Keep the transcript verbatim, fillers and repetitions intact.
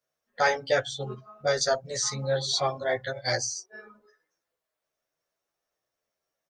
Time Capsule by Japanese singer-songwriter S.